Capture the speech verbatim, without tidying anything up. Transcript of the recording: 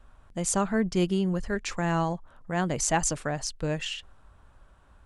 They saw her digging with her trowel round a sassafras bush.